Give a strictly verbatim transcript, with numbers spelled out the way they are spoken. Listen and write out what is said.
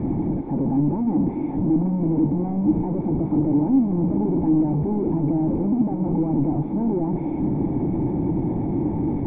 satu tantangan. Namun menurut Nan, ada faktor-faktor lain yang perlu ditanggapi agar lebih banyak warga Australia